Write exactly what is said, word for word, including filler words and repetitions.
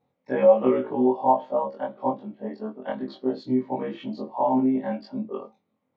They are lyrical, heartfelt, and contemplative, and express new formations of harmony and timbre.